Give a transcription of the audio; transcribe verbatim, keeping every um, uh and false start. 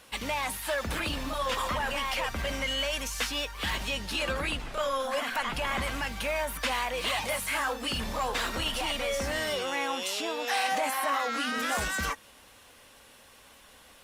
Nasser Primo, while we copping the latest shit, you get a repo. If I got it, my girls got it. That's how we roll. We keep it hood around you. That's all we know.